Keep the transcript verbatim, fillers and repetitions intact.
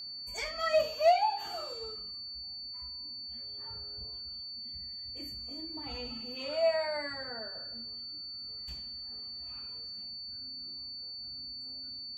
In my hair! It's in my hair!